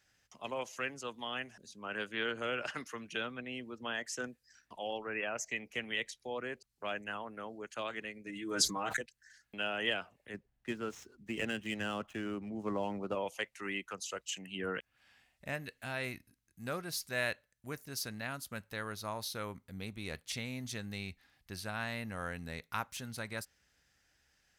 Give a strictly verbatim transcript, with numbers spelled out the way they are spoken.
A lot of friends of mine, as you might have heard, I'm from Germany with my accent, already asking, can we export it? Right now, no, we're targeting the U S market. And uh, yeah, it gives us the energy now to move along with our factory construction here. And I noticed that with this announcement, there was also maybe a change in the design or in the options, I guess.